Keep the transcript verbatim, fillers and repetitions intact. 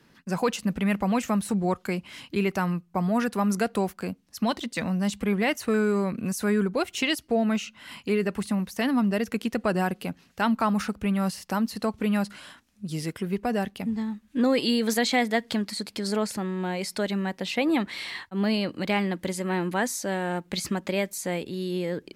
захочет, например, помочь вам с уборкой или там поможет вам с готовкой. Смотрите, он, значит, проявляет свою, свою любовь через помощь. Или, допустим, он постоянно вам дарит какие-то подарки. Там камушек принес, там цветок принес. Язык любви — подарки. Да. Ну и возвращаясь, да, к каким-то все-таки взрослым историям и отношениям, мы реально призываем вас присмотреться и